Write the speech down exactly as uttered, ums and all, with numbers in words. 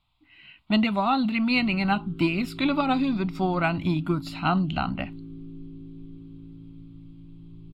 Men det var aldrig meningen att det skulle vara huvudfåran i Guds handlande.